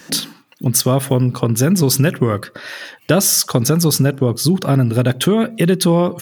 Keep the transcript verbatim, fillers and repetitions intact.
Und zwar von Consensus Network. Das Consensus Network sucht einen Redakteur, Editor